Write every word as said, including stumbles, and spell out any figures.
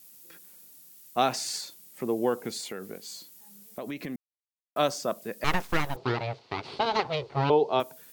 us for the work of service. That we can us up to grow up